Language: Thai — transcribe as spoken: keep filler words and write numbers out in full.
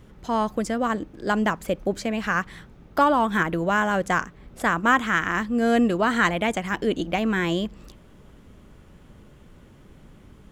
พอคุณชัชวาลลำดับเสร็จปุ๊บใช่ไหมคะก็ลองหาดูว่าเราจะสามารถหาเงินหรือว่าหารายได้จากทางอื่นอีกได้ไหม